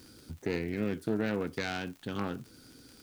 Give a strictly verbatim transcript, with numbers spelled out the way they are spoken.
对，因为我住在我家，正好